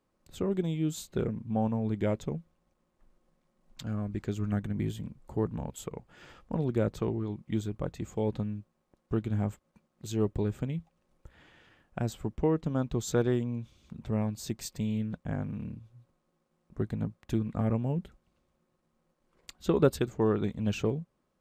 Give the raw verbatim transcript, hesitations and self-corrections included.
So we're going to use the mono legato uh, because we're not going to be using chord mode. So mono legato, we'll use it by default, and we're going to have zero polyphony. As for portamento setting, around sixteen, and we're going to do an auto mode. So that's it for the initial